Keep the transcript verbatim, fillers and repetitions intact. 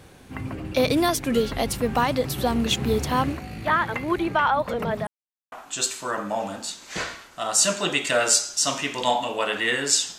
Erinnerst du dich, als wir beide zusammen gespielt haben? Ja, Moody war auch immer da. Just for a moment, uh, simply because some people don't know what it is